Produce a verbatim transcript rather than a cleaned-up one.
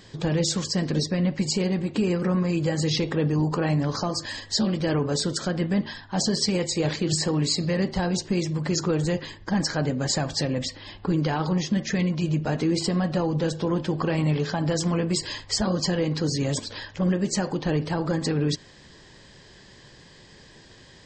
რესურს ცენტრის ბენეფიციარები კი ევრომეიდანზე შეკრებილ უკრაინელ ხალხს სოლიდარობას უცხადებენ. ასოციაცია ხირცეული სიბერე თავის ფეისბუქის გვერდზე განცხადებას ავრცელებს. გვინდა აღვნიშნოთ ჩვენი დიდი პატივისცემა დაუდასტუროთ უკრაინელი ხანდაზმულების საოცარ ენთუზიაზმს, რომლებიც საკუთარი თავგანწირვის